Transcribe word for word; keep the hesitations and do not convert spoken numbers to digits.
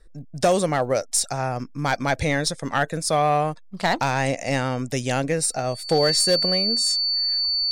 those are my roots. Um, my, my parents are from Arkansas. Okay. I am the youngest of four siblings.